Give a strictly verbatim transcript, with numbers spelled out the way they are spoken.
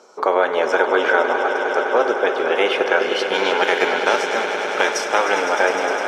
Толкование Азербайджаном этому докладу противоречит разъяснениям и рекомендациям, представленным ранее